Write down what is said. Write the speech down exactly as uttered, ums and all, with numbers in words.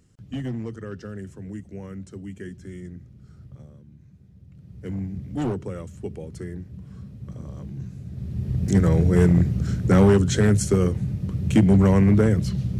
You can look at our journey from week one to week eighteen, um, and we were a playoff football team. Um, you know, and now we have a chance to keep moving on and dance.